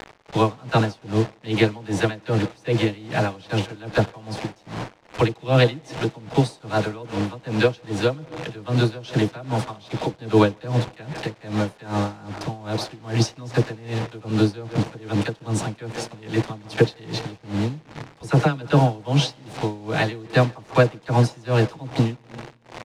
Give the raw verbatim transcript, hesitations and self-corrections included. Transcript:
coureurs internationaux, mais également des amateurs les plus aguerris à la recherche de la performance ultime. Pour les coureurs élites, le temps de course sera de l'ordre d'une vingtaine d'heures chez les hommes et de vingt-deux heures chez les femmes, enfin chez Courtney Dauwalter en tout cas, qui a quand même fait un, un temps absolument hallucinant cette année de vingt-deux heures contre les vingt-quatre ou vingt-cinq heures qui sont les, les temps habituels chez, chez les féminines. Pour certains amateurs en revanche, il faut aller au terme parfois des quarante-six heures et trente minutes